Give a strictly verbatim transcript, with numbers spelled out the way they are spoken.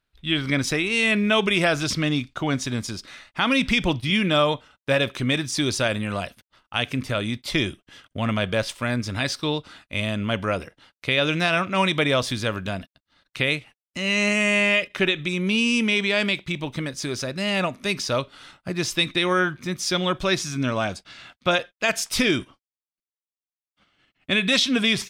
You're going to say, eh, nobody has this many coincidences. How many people do you know that have committed suicide in your life? I can tell you two. One of my best friends in high school and my brother. Okay, other than that, I don't know anybody else who's ever done it. Okay, eh, could it be me? Maybe I make people commit suicide. Eh, I don't think so. I just think they were in similar places in their lives. But that's two. In addition to these